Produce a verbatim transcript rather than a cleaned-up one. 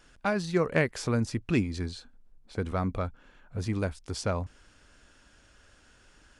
"As your Excellency pleases," said Vampa, as he left the cell.